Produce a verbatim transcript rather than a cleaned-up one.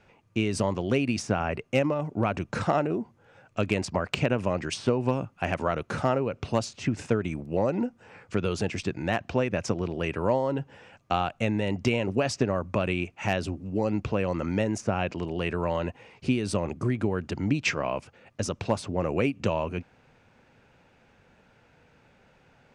is on the ladies' side, Emma Raducanu against Marketa Vondrousova. I have Raducanu at plus two thirty-one for those interested in that play. That's a little later on. Uh, and then Dan Weston, our buddy, has one play on the men's side a little later on. He is on Grigor Dimitrov as a plus one oh eight dog.